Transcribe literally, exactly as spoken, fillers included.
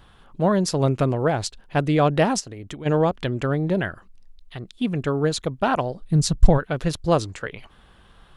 more insolent than the rest, had the audacity to interrupt him during dinner, and even to risk a battle in support of his pleasantry.